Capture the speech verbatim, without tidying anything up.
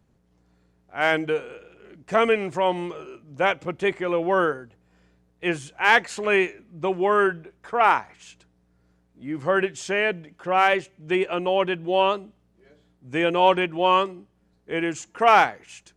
And uh, coming from that particular word is actually the word Christ. You've heard it said, Christ, the anointed one. Yes. The anointed one. It is Christ.